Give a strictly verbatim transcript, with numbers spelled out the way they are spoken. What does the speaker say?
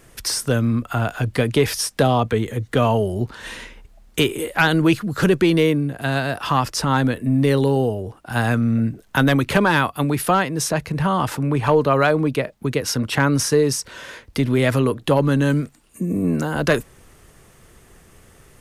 gifts them uh, a gifts Derby a goal. It, and we could have been in uh, half time at nil all, um, and then we come out and we fight in the second half and we hold our own. We get we get some chances. Did we ever look dominant? No, I don't.